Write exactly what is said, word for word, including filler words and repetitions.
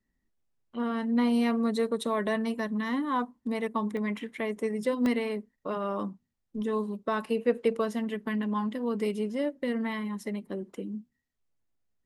अ, नहीं, अब मुझे कुछ ऑर्डर नहीं करना है। आप मेरे कॉम्प्लीमेंट्री प्राइस दे दीजिए और मेरे अ, जो बाकी फिफ्टी परसेंट रिफंड अमाउंट है वो दे दीजिए, फिर मैं यहाँ से निकलती हूँ।